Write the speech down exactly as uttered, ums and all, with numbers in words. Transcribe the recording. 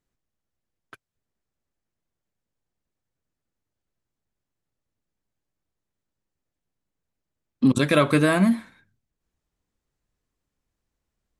مذاكرة وكده يعني.